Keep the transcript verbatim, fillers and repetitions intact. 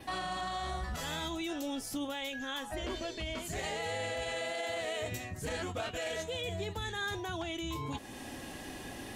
na uyu munsi ubaye nka Zerubabeli Zerubabeli